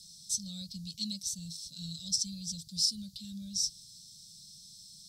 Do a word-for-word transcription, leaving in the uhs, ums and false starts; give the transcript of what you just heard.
D S L R, it could be M X F, uh, all series of prosumer cameras.